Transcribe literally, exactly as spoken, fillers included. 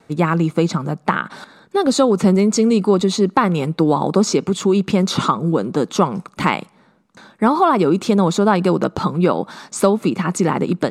压力非常的大。那个时候我曾经经历过就是半年多啊，我都写不出一篇长文的状态。然后后来有一天呢，我收到一个我的朋友 Sophie 她寄来的一本